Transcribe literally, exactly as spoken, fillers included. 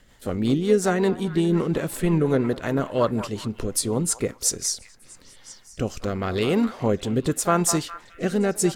Familie seinen Ideen und Erfindungen mit einer ordentlichen Portion Skepsis. Tochter Marleen, heute Mitte zwanzig, erinnert sich